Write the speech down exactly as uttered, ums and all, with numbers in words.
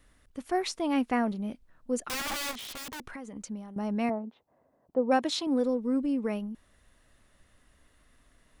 The first thing I found in it was Arnold's shabby present to me on my marriage, the rubbishing little ruby ring.